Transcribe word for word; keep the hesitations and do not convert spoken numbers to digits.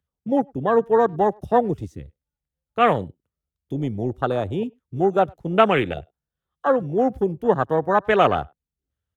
মোৰ তোমাৰ ওপৰত বৰ খং উঠিছে, কাৰণ তুমি মোৰ ফালে আহি মোৰ গাত খুন্দা মাৰিলা আৰু মোৰ ফোনটো হাতৰ পৰা পেলালা।